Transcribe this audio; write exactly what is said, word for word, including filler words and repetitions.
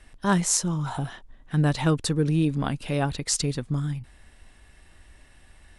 I saw her, and that helped to relieve my chaotic state of mind.